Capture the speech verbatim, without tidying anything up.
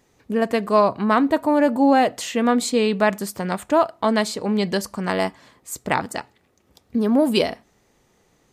Dlatego mam taką regułę, trzymam się jej bardzo stanowczo, ona się u mnie doskonale sprawdza. Nie mówię,